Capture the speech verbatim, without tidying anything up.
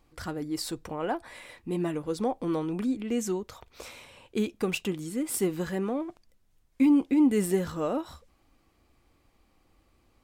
travailler ce point-là, mais malheureusement, on en oublie les autres. Et comme je te le disais, c'est vraiment une, une des erreurs